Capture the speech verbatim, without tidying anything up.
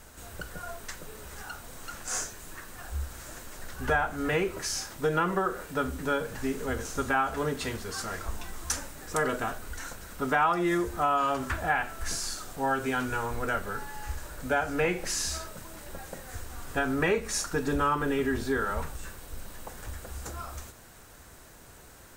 that makes the number, the, the, the, wait, it's the value, let me change this, sorry. Sorry about that. The value of x, or the unknown, whatever, that makes, that makes the denominator zero